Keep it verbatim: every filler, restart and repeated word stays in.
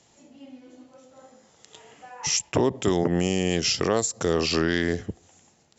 что ты умеешь расскажи